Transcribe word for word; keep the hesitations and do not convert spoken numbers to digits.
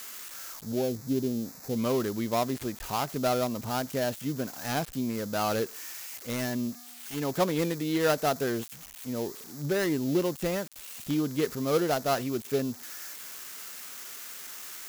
was getting promoted. We've obviously talked about it on the podcast. You've been asking me about it. And, you know, coming into the year, I thought there's, you know, very little chance he would get promoted. I thought he would spend